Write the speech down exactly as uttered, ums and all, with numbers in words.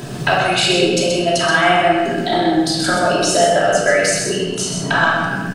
appreciate you taking the time and, and from what you said, that was very sweet. Um,